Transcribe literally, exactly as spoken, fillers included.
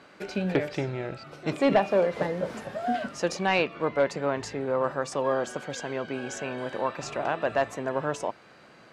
Fifteen years. Fifteen years. See, that's why we're friends. So tonight we're about to go into a rehearsal where it's the first time you'll be singing with orchestra, but that's in the rehearsal.